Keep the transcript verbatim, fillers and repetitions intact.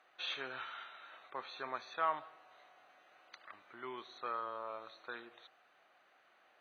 По всем осям, плюс э, стоит